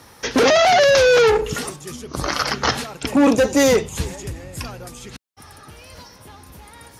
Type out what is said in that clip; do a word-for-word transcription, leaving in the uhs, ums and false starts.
Kurde ty!